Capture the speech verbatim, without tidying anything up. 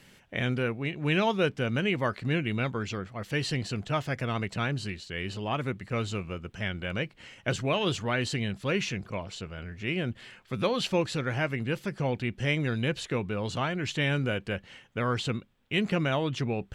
And uh, we, we know that uh, many of our community members are, are facing some tough economic times these days, a lot of it because of uh, the pandemic, as well as rising inflation costs of energy. And for those folks that are having difficulty paying their NIPSCO bills, I understand that uh, there are some income-eligible